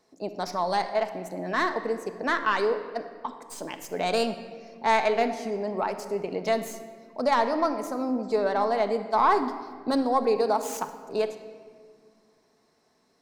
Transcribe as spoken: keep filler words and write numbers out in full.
internasjonale retningslinjene og prinsippene er jo en aktsomhetsvurdering, eller en human rights due diligence. Og det er det jo mange som gjør allerede i dag, men nå blir det jo da satt i et